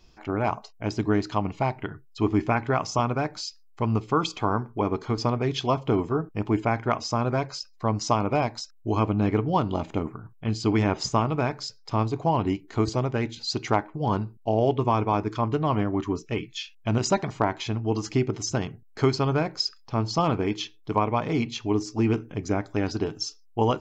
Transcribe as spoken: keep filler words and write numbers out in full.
factor it out as the greatest common factor. So if we factor out sine of x from the first term, we'll have a cosine of h left over. And if we factor out sine of x from sine of x, we'll have a negative one left over. And so we have sine of x times the quantity cosine of h subtract one, all divided by the common denominator, which was h. And the second fraction, we'll just keep it the same. Cosine of x times sine of h divided by h, we'll just leave it exactly as it is. Well, let's